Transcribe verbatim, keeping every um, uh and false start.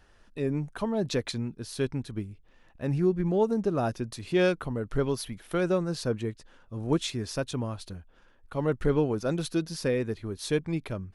in Comrade Jackson is certain to be, and he will be more than delighted to hear Comrade Prebble speak further on the subject of which he is such a master. Comrade Prebble was understood to say that he would certainly come.